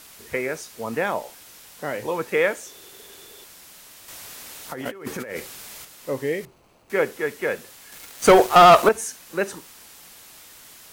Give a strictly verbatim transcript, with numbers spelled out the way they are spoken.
Matthias Wandel. Hi. Hello, Matthias. How are you Hi. doing today? Okay. Good, good, good. So uh, let's let's